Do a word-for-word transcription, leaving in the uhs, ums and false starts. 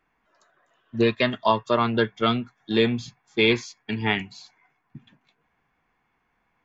They can occur on the trunk, limbs, face, and hands.